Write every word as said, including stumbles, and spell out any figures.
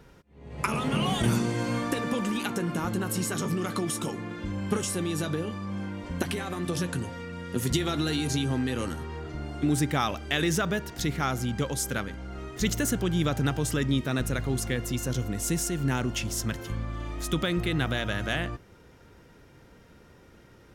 Alan Malone! Ten podlý atentát na císařovnu rakouskou. Proč jsem ji zabil? Tak já vám to řeknu. V divadle Jiřího Mirona. Muzikál Elizabeth přichází do Ostravy. Přijďte se podívat na poslední tanec rakouské císařovny Sisy v náručí smrti. Vstupenky na w w w